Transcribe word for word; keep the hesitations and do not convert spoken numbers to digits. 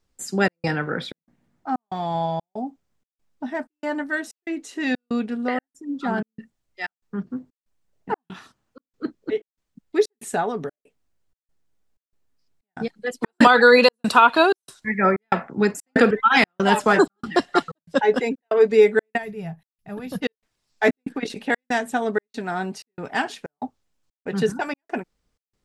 wedding anniversary. Oh, well, happy anniversary to Dolores and John. Yeah. Mm-hmm. We should celebrate. Yeah, that's margaritas and tacos. There you go. Yeah, with Cinco de Mayo. That's why I think that would be a great idea, and we should. I think we should carry that celebration on to Asheville, which mm-hmm. is coming up in